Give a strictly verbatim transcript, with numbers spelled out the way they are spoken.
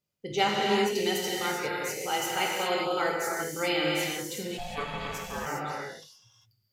The Japanese domestic market supplies high-quality parts and brands for tuning cars.